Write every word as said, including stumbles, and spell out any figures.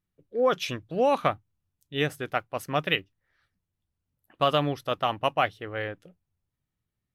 очень плохо, если так посмотреть. Потому что там попахивает